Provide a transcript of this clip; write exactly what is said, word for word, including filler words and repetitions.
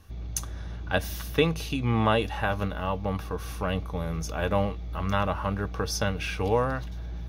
I think he might have an album for Franklin's. I don't, I'm not one hundred percent sure.